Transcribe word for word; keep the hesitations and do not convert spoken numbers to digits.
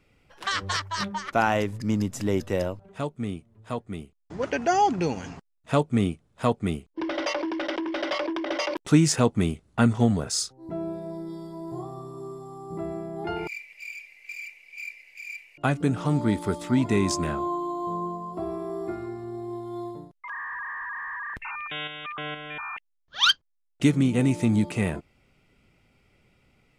Five minutes later. Help me, help me. What the dog doing? Help me, help me. Please help me, I'm homeless. I've been hungry for three days now. Give me anything you can.